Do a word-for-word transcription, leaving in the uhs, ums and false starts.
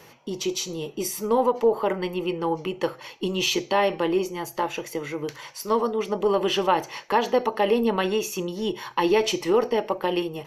и Чечне. И снова похороны невинно убитых, и нищета, и болезни оставшихся в живых. Снова нужно было выживать. Каждое поколение моей семьи, а я четвертое поколение,